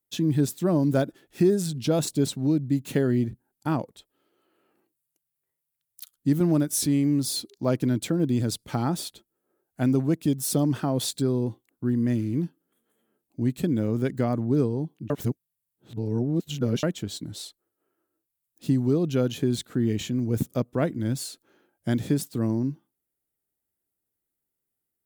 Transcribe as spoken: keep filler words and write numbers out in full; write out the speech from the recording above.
his throne, that his justice would be carried out. Even when it seems like an eternity has passed and the wicked somehow still remain, we can know that God will judge righteousness. He will judge his creation with uprightness, and his throne